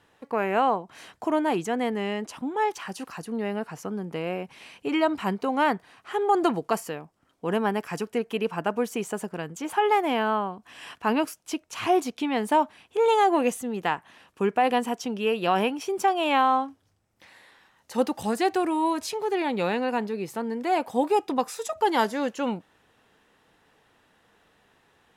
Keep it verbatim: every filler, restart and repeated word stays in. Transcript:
거예요. 코로나 이전에는 정말 자주 가족 여행을 갔었는데 일 년 반 동안 한 번도 못 갔어요. 오랜만에 가족들끼리 받아볼 수 있어서 그런지 설레네요. 방역수칙 잘 지키면서 힐링하고 오겠습니다. 볼빨간 사춘기에 여행 신청해요. 저도 거제도로 친구들이랑 여행을 간 적이 있었는데 거기에 또 막 수족관이 아주 좀